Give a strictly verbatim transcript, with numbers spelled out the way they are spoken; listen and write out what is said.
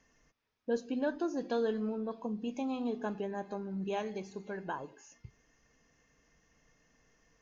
Los pilotos de todo el mundo compiten en el Campeonato Mundial de Superbikes.